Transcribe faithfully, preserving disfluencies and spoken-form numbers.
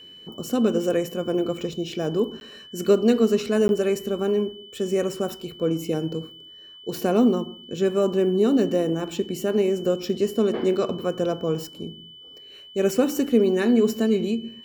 osobę do zarejestrowanego wcześniej śladu, zgodnego ze śladem zarejestrowanym przez jarosławskich policjantów. Ustalono, że wyodrębnione D N A przypisane jest do trzydziestoletniego obywatela Polski. Jarosławscy kryminalni ustalili,